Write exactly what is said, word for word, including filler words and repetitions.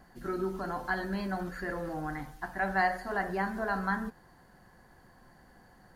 producono almeno un feromone attraverso la ghiandola mandibolare.